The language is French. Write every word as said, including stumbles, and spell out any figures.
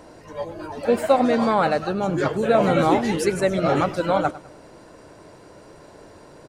Conformément à la demande du Gouvernement, nous examinons maintenant la